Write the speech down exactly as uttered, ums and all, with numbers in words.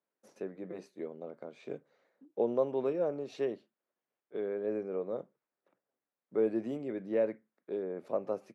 sevgi besliyor onlara karşı. Ondan dolayı, hani, şey, eee, ne denir ona? Böyle dediğin gibi diğer, eee, fantastik